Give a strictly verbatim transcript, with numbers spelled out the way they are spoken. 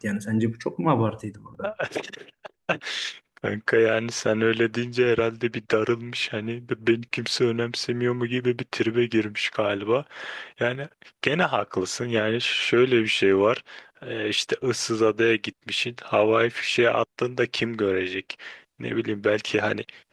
Yani sence bu çok mu abartıydı burada? Kanka yani sen öyle deyince herhalde bir darılmış, hani be- beni kimse önemsemiyor mu gibi bir tribe girmiş galiba. Yani gene haklısın, yani şöyle bir şey var. Ee, işte ıssız adaya gitmişsin, havai fişeğe attığında kim görecek? Ne bileyim, belki hani